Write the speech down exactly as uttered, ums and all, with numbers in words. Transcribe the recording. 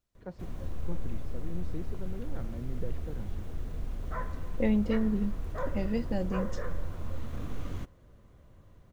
ficar assim, ficou triste, sabe? Eu não sei se vai melhorar, mas me dá esperança. Eu entendi. É verdade.